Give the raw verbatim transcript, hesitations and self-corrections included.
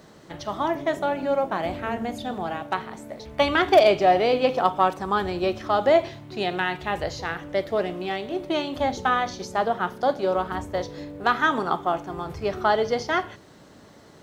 چهار هزار یورو برای هر متر مربع هستش. قیمت اجاره یک آپارتمان یک خوابه توی مرکز شهر به طور میانگین توی این کشور ششصد و هفتاد یورو هستش و همون آپارتمان توی خارج شهر